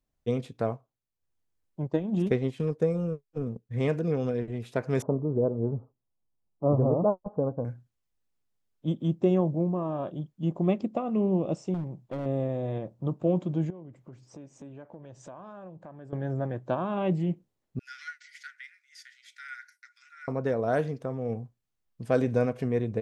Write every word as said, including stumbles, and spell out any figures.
gente e tal. Que Entendi. a gente não tem renda nenhuma, a gente tá começando do zero mesmo. Mas é muito Aham. bacana, cara. E, e tem alguma. E, e como é que tá no, assim, é, no ponto do jogo? Tipo, vocês vocês já começaram, tá mais ou menos na metade? A modelagem, estamos validando a primeira